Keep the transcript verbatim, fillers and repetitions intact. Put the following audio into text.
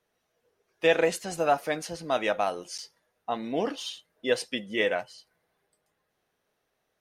Té restes de defenses medievals, amb murs i espitlleres.